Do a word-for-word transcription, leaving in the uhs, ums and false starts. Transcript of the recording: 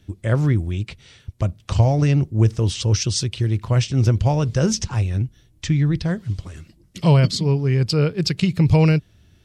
every week, but call in with those Social Security questions. And Paul, it does tie in to your retirement plan. Oh, absolutely. It's a it's a key component.